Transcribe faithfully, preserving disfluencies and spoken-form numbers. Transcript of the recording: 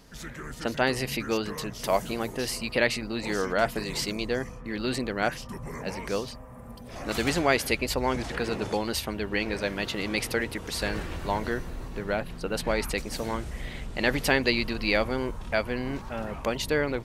Sometimes if he goes into talking like this, you can actually lose your ref. As you see me there, you're losing the ref as it goes. Now the reason why it's taking so long is because of the bonus from the ring. As I mentioned, it makes thirty-two percent longer, the ref, so that's why it's taking so long. And every time that you do the Elven, Elven uh, punch there on the